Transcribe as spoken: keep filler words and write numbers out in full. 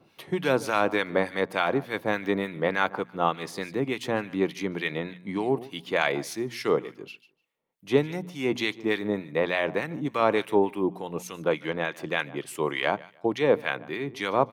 Hüdazade Mehmet Arif Efendi'nin Menakıb-namesinde geçen bir cimrinin yoğurt hikayesi şöyledir. Cennet yiyeceklerinin nelerden ibaret olduğu konusunda yöneltilen bir soruya, Hoca Efendi cevap